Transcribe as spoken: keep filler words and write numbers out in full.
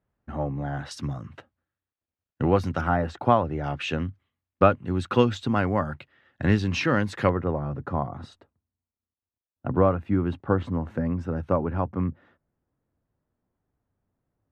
home last month. It wasn't the highest quality option, but it was close to my work, and his insurance covered a lot of the cost. I brought a few of his personal things that I thought would help him